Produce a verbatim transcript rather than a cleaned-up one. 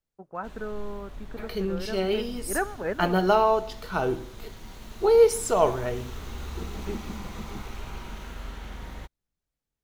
cuatro títulos, Mac and pero eran, eran buenos. And a large Coke. We're sorry.